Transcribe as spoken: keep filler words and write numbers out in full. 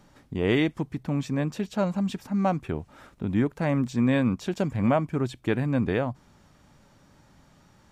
에이에프피 통신은 칠천삼십삼만 표, 또 뉴욕타임즈는 칠천백만 표로 집계를 했는데요.